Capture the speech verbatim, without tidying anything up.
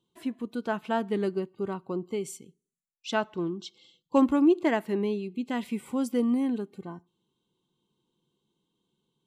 fi putut afla de legătura contesei. Și atunci, compromiterea femeii iubite ar fi fost de neînlăturat.